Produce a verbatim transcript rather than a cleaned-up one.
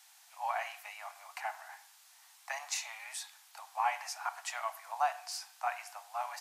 or A V on your camera. Then choose the widest aperture of your lens, that is the lowest